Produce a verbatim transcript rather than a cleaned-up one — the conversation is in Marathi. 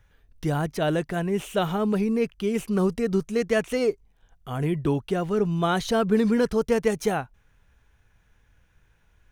त्या चालकाने सहा महिने केस नव्हते धुतले त्याचे आणि डोक्यावर माशा भिणभिणत होत्या त्याच्या.